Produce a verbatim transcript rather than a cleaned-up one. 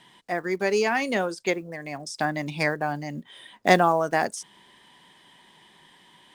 everybody I know is getting their nails done and hair done and and all of that.